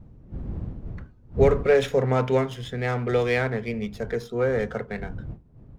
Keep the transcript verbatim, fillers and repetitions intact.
WordPress formatuan zuzenean blogean egin ditzakezue ekarpenak.